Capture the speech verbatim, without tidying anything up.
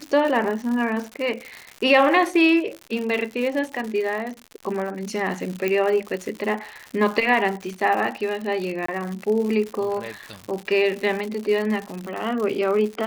toda la razón, la verdad es que, y aún así, invertir esas cantidades, como lo mencionas, en periódico, etcétera, no te garantizaba que ibas a llegar a un público Correcto. o que realmente te iban a comprar algo. Y ahorita